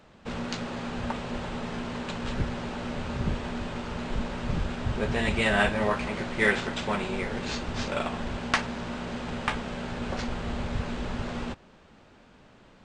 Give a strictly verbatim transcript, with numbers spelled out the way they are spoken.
But then again, I've been working in computers for twenty years, so...